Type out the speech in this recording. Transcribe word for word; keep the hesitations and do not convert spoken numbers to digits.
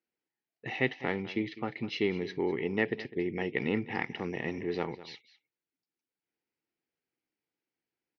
The headphones used by consumers will inevitably make an impact on their end results.